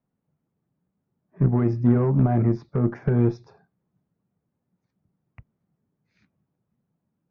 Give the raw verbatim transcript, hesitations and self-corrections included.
It was the old man who spoke first.